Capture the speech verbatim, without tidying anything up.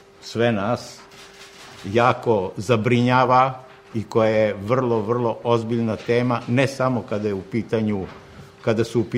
sve nas jako zabrinjava i koja je vrlo, vrlo ozbiljna tema, ne samo kada je u pitanju, kada su u pitanju